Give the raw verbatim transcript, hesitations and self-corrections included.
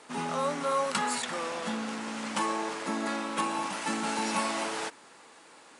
I'll know the score.